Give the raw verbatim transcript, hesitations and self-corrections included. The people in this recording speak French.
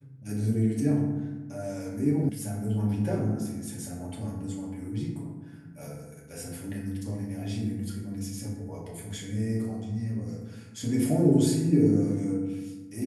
La dose militaire. Euh, mais bon, c'est un besoin vital, hein, c'est c'est- c'est avant tout un besoin biologique, quoi. Euh, bah, ça fournit à notre corps l'énergie et les nutriments nécessaires pour, euh, pour fonctionner, grandir, euh, se défendre aussi. euh,